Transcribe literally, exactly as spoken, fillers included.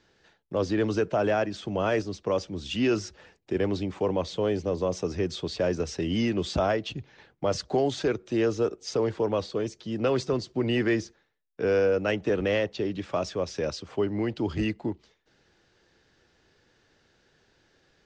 Nós iremos detalhar isso mais nos próximos dias, teremos informações nas nossas redes sociais da C I, no site, mas com certeza são informações que não estão disponíveis uh, na internet aí de fácil acesso. Foi muito rico.